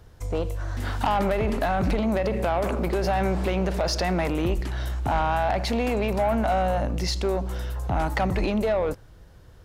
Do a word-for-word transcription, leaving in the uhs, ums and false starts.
I'm very uh, feeling very proud because I'm playing the first time my league. Uh, actually, we want uh, this to uh, come to India also.